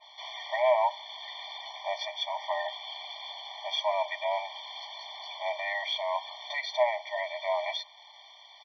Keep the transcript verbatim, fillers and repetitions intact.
Well, that's it so far. This one will be done in a day or so. It takes time trying it out.